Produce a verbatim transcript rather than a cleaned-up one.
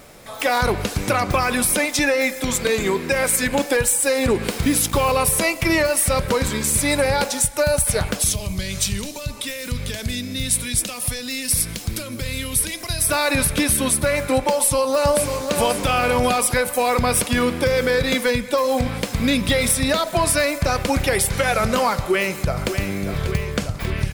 Caro, trabalho sem direitos, nem o décimo terceiro. Escola sem criança, pois o ensino é à distância. Somente o banqueiro que é ministro está feliz. Também os empresários que sustentam o bolsolão votaram as reformas que o Temer inventou. Ninguém se aposenta porque a espera não aguenta.